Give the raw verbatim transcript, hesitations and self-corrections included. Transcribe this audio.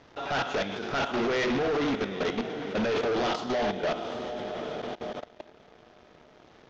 patching to patch the wear more evenly and therefore last longer.